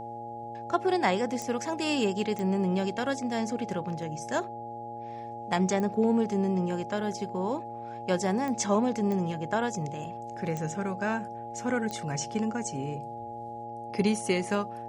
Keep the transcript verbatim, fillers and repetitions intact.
커플은 나이가 들수록 상대의 얘기를 듣는 능력이 떨어진다는 소리 들어본 적 있어? 남자는 고음을 듣는 능력이 떨어지고 여자는 저음을 듣는 능력이 떨어진대. 그래서 서로가 서로를 중화시키는 거지. 그리스에서